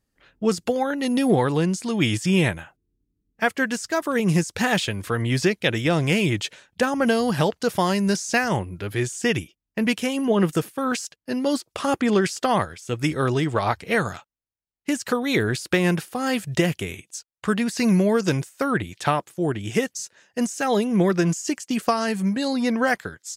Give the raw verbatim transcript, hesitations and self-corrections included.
was born in New Orleans, Louisiana. After discovering his passion for music at a young age, Domino helped define the sound of his city and became one of the first and most popular stars of the early rock era. His career spanned five decades, producing more than thirty top forty hits and selling more than sixty-five million records,